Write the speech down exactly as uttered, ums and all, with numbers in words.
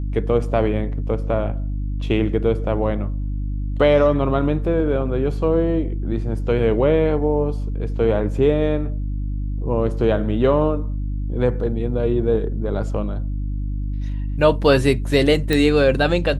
que todo está bien, que todo está chill, que todo está bueno. Pero normalmente de donde yo soy, dicen estoy de huevos, estoy al cien o estoy al millón, dependiendo ahí de, de la zona. No, pues excelente, Diego, de verdad me encantó